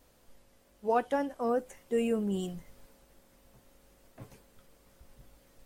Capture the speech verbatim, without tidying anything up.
What on earth do you mean?